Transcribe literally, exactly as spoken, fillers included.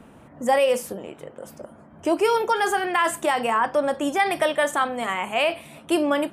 ज़रा ये सुन लीजिए दोस्तों, क्योंकि उनको नज़रअंदाज किया गया तो नतीजा निकल कर सामने आया है कि मणिपुर